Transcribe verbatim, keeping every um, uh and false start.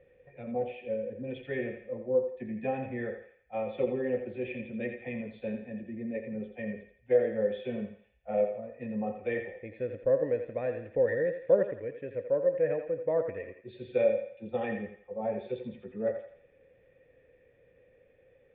much uh, administrative uh, work to be done here. Uh, so we're in a position to make payments and, and to begin making those payments very, very soon uh, in the month of April. He says the program is divided into four areas, first of which is a program to help with marketing. This is uh, designed to provide assistance for direct